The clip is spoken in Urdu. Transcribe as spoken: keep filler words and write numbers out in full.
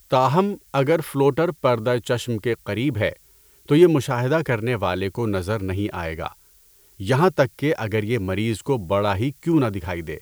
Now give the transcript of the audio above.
تاہم، اگر فلوٹر پردہ چشم کے قریب ہے تو یہ مشاہدہ کرنے والے کو نظر نہیں آئے گا، یہاں تک کہ اگر یہ مریض کو بڑا ہی کیوں نہ دکھائی دے۔